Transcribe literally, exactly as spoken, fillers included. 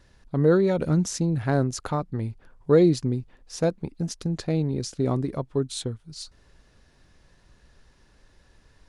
A myriad unseen hands caught me, raised me, set me instantaneously on the upward surface.